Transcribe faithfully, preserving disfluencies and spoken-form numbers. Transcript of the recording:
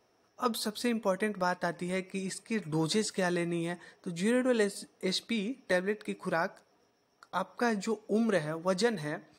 अब सबसे इम्पॉर्टेंट बात आती है कि इसकी डोजेस क्या लेनी है। तो ज़ीरोडोल एस पी टैबलेट की खुराक आपका जो उम्र है, वजन है,